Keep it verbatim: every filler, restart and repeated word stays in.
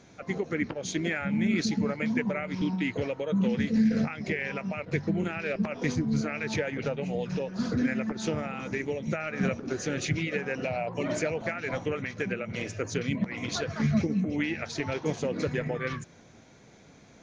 per i prossimi anni, sicuramente bravi tutti i collaboratori, anche la parte comunale, la parte istituzionale ci ha aiutato molto nella persona dei volontari della protezione civile, della polizia locale e naturalmente dell'amministrazione in primis, con cui assieme al consorzio abbiamo realizzato